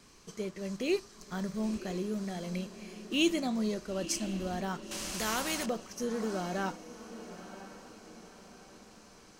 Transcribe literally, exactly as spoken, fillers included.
ఎటువంటి అనుభవం కలిగి ఉండాలని ఈ దినము యొక్క వచనం ద్వారా దావీదు భక్తుడి ద్వారా